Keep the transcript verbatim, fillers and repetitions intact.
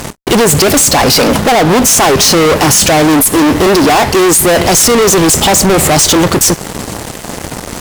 It is devastating. What I would say to Australians in India is that as soon as it is possible for us to look at